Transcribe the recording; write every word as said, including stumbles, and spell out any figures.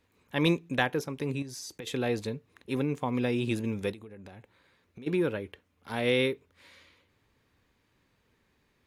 I mean, that is something he's specialized in. Even in Formula E, he's been very good at that. Maybe you're right. I